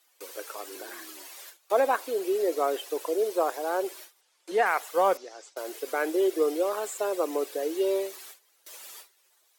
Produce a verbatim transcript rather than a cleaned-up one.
به کار میبرن. حالا وقتی اینجوری نگاهش بکنیم ظاهراً یه افرادی هستن که بنده دنیا هستن و مدعی